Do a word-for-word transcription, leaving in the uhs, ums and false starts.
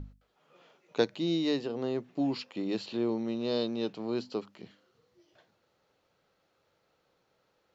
какие ядерные пушки если у меня нет выставки